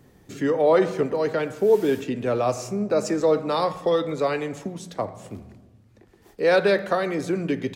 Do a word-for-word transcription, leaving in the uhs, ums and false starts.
für euch und euch ein Vorbild hinterlassen, dass ihr sollt nachfolgen seinen Fußtapfen. Er, der keine Sünde getan